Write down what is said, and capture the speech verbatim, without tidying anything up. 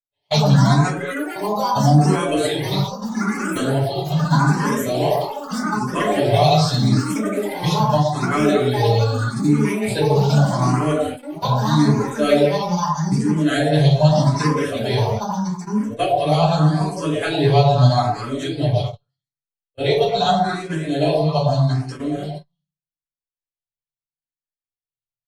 يجرون علينا هجمات كثير خطيرة. ضبط العالم هو أفضل حل لهذا المناعة من وجهة نظري. طريقة العمل اللي لازم طبعا نحترمها